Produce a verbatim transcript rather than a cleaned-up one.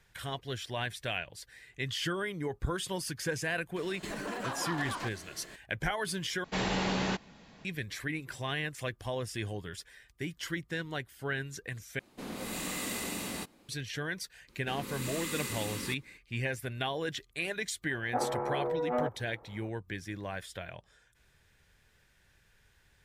accomplished lifestyles. Insuring your personal success adequately, that's serious business. At Powers Insurance, even treating clients like policyholders, they treat them like friends and family. Insurance can offer more than a policy. He has the knowledge and experience to properly protect your busy lifestyle.